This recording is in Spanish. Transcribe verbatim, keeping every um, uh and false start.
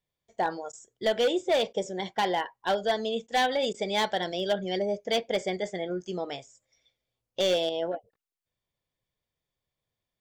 Estamos. Lo que dice es que es una escala autoadministrable diseñada para medir los niveles de estrés presentes en el último mes. Eh, bueno,